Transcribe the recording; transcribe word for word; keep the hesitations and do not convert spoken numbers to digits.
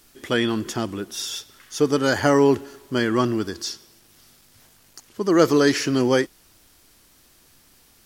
plain on tablets, so that a herald may run with it. For the revelation awaits